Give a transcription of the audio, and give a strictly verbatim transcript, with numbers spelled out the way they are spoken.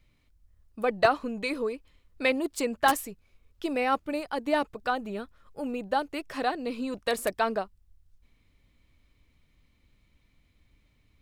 ਵੱਡਾ ਹੁੰਦੇ ਹੋਏ, ਮੈਨੂੰ ਚਿੰਤਾ ਸੀ ਕੀ ਮੈਂ ਆਪਣੇ ਅਧਿਆਪਕਾਂ ਦੀਆਂ ਉਮੀਦਾਂ 'ਤੇ ਖਰਾ ਨਹੀਂ ਉਤਰ ਸਕਾਂਗਾ।